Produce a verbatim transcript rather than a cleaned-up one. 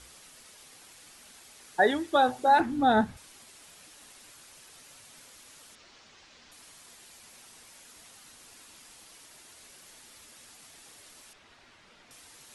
¡Hay un fantasma!